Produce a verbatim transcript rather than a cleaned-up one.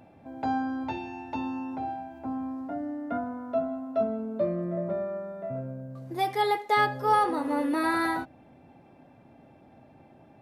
Δέκα λεπτά ακόμα, μαμά.